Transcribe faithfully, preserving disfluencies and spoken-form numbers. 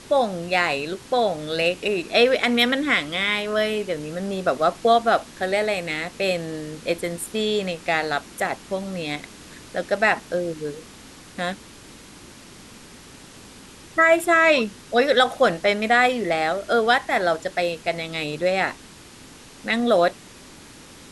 โป่งใหญ่ลูกโป่งเล็กอีกไอ้ยอันเนี้ยมันหาง่ายเว้ยเดี๋ยวนี้มันมีแบบว่าพวกแบบเขาเรียกอะไรนะเป็นเอเจนซี่ในการรับจัดพวกเนี้ยแล้วก็แบบเออฮะใช่ใช่โอ๊ยเราขนไปไม่ได้อยู่แล้วเออว่าแต่เราจะไปกันยังไงด้วยอะนั่งรถ